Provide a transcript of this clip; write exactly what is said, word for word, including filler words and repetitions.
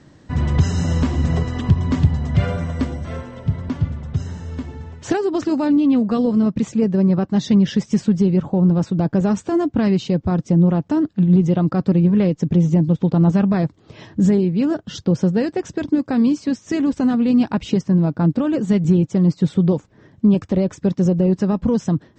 Сразу после увольнения уголовного преследования в отношении шести судей Верховного суда Казахстана правящая партия Нур-Отан, лидером которой является президент Нурсултан Назарбаев, заявила, что создает экспертную комиссию с целью установления общественного контроля за деятельностью судов. Некоторые эксперты задаются вопросом,